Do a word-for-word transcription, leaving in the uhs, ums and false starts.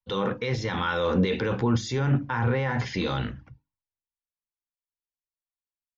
motor es llamado de propulsión a reacción.